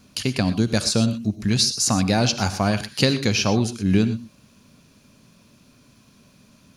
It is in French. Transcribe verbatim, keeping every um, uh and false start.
crée quand deux personnes ou plus s'engagent à faire quelque chose l'une